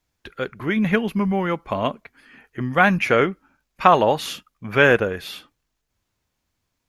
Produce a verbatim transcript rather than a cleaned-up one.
At Green Hills Memorial Park in Rancho Palos Verdes.